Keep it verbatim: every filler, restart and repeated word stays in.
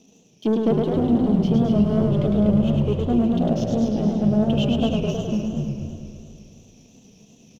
Die Besetzung und Thema der neuen städtischen Struktur machte Askeln einen dramatischen Rassisten.